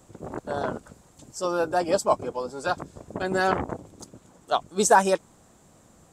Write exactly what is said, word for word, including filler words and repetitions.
Uh, så det, det er gøy å smake på det, synes jeg. Men uh, ja, hvis det er helt